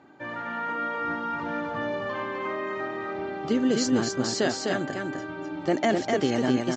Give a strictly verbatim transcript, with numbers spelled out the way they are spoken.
Du lyssnar på Sökandet, den elfte delen i